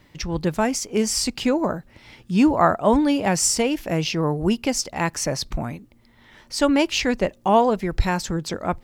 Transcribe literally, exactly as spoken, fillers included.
individual device is secure. You are only as safe as your weakest access point. So make sure that all of your passwords are up